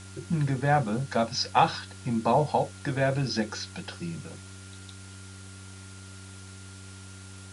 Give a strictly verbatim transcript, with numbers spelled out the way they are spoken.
Gewerbe gab es acht, im Bauhauptgewerbe sechs Betriebe.